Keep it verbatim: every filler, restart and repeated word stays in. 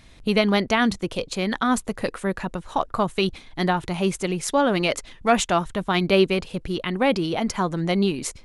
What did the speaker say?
He then went down to the kitchen, asked the cook for a cup of hot coffee, and after hastily swallowing it, rushed off to find David, Hippie and Reddy and tell them the news.